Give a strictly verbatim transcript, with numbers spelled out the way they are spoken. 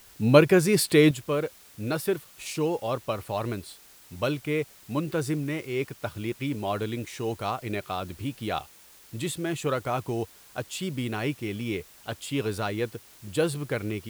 مرکزی اسٹیج پر نہ صرف شو اور پرفارمنس بلکہ منتظم نے ایک تخلیقی ماڈلنگ شو کا انعقاد بھی کیا جس میں شرکاء کو اچھی بینائی کے لیے اچھی غذائیت جذب کرنے کی